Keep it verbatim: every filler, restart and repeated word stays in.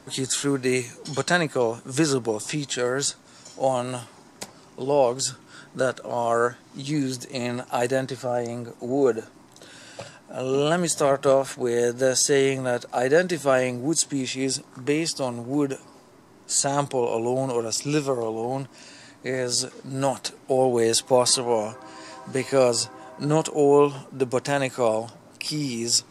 Walk you through the botanical visible features on logs that are used in identifying wood. Uh, let me start off with uh, saying that identifying wood species based on wood sample alone or a sliver alone is not always possible, because not all the botanical keys